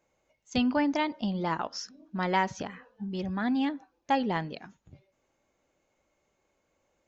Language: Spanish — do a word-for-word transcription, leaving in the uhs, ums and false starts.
Se encuentran en Laos, Malasia, Birmania, Tailandia.